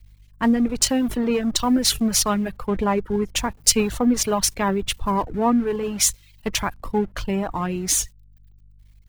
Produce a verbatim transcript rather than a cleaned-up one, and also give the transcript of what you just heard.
And then a return for Liam Thomas from the Sign record label with track two from his Lost Garage Part one release, a track called Clear Eyes.